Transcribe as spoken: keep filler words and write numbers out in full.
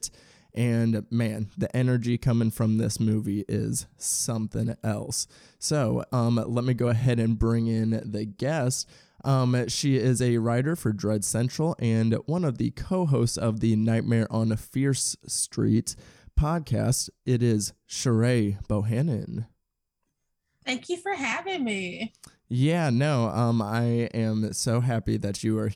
And man, the energy coming from this movie is something else. So um, let me go ahead and bring in the guest. Um, she is a writer for Dread Central and one of the co-hosts of the Nightmare on Fierce Street podcast. It is Sheree Bohannon. Thank you for having me. Yeah, no, um, I am so happy that you are